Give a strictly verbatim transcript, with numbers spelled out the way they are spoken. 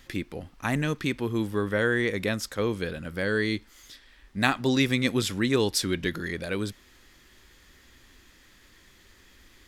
people. I know people who were very against COVID and a very not believing it was real to a degree, that it was